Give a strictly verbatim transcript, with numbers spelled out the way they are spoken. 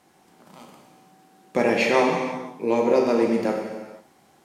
Per això, l'obra delimita